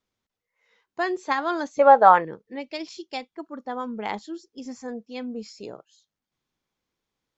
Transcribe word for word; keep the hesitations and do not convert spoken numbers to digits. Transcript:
Pensava en la seva dona, en aquell xiquet que portava en braços, i se sentia ambiciós.